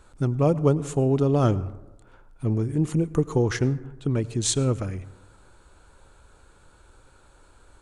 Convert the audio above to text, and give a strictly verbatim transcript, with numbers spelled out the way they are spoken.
Then Blood went forward alone, and with infinite precaution, to make his survey.